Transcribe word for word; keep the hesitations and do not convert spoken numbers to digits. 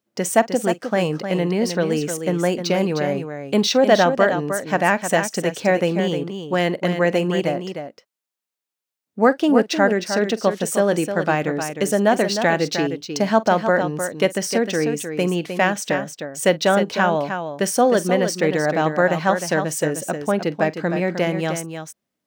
deceptively claimed in a news release in late January, ensure that Albertans have access to the care they need when and where they need it. Working with chartered surgical facility providers is another strategy to help Albertans get the surgeries they need faster, said John Cowell, the sole administrator of Alberta Health Services appointed by Premier Danielle.